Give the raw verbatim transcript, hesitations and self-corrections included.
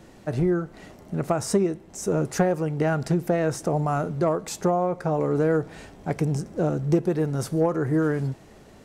Right here, and if I see it uh, traveling down too fast on my dark straw color there, I can uh, dip it in this water here and